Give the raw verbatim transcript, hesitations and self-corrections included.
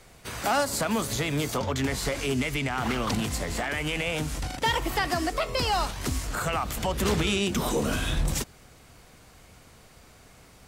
A samozřejmě to odnese i nevinná milovnice zeleniny. Tark Chlap v potrubí. Duchové.